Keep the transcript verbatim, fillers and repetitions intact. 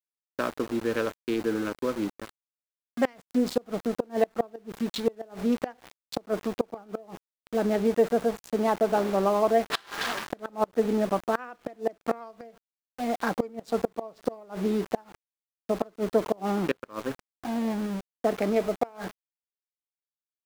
stato vivere la fede nella tua vita? Beh sì, soprattutto nelle prove difficili della vita, soprattutto quando la mia vita è stata segnata dal dolore per la morte di mio papà, per le prove eh, a cui mi è sottoposto la vita, soprattutto con... Che prove? Eh, perché mio papà